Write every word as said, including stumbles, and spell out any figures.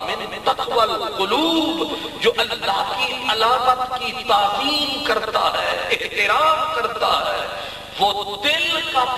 मिन तक़वल क़ुलूब, जो अल्लाह की अलामत की ताज़ीम करता है, एहतराम करता है, वो दिल का